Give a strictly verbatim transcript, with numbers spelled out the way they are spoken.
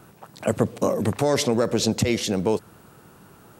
a, pro a proportional representation in both